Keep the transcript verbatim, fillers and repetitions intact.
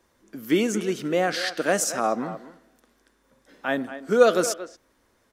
wesentlich mehr Stress haben, ein höheres